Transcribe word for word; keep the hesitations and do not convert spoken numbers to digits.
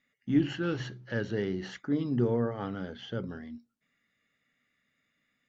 Useless as a screen door on a submarine.